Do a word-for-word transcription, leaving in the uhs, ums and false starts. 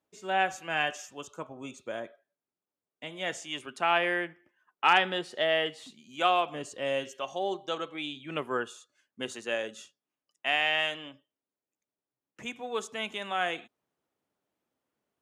His last match was a couple weeks back. And yes, he is retired. I miss Edge. Y'all miss Edge. The whole W W E universe misses Edge. And people was thinking like,